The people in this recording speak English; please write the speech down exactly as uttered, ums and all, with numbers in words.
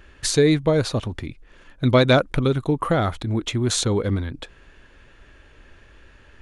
save by a subtlety, and by that political craft in which he was so eminent.